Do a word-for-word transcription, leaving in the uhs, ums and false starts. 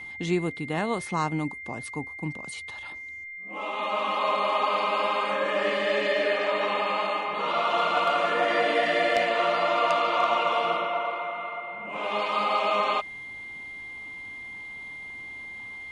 Život i delo slavnog poljskog kompozitora.